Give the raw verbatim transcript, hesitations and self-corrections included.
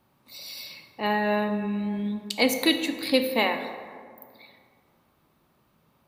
Euh, est-ce que tu préfères